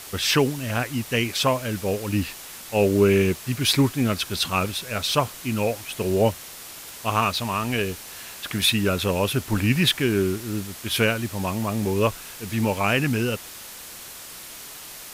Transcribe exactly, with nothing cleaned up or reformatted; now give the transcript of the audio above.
situation er i dag så alvorlig, og øh, de beslutninger, der skal træffes, er så enormt store, og har så mange, øh, skal vi sige, altså også politisk øh, besværlige på mange, mange måder. Vi må regne med, at